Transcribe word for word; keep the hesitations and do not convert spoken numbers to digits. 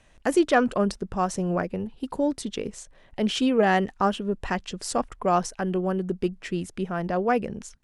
As he jumped onto the passing wagon, he called to Jess, and she ran out of a patch of soft grass under one of the big trees behind our wagons.